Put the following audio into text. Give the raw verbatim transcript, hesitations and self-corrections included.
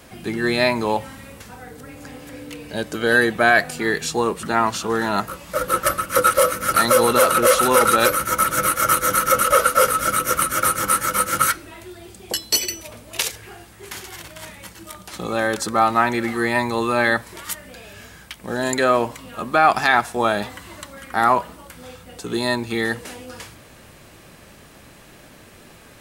degree angle. At the very back here it slopes down, so we're going to angle it up just a little bit. So there, it's about ninety degree angle there. We're going to go about halfway out to the end here.